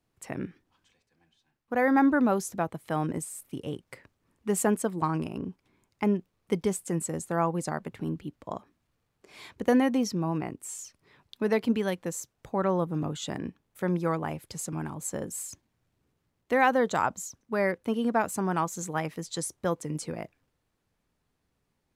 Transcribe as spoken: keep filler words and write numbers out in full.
Tim. What I remember most about the film is the ache, the sense of longing, and the distances there always are between people. But then there are these moments where there can be like this portal of emotion from your life to someone else's. There are other jobs where thinking about someone else's life is just built into it.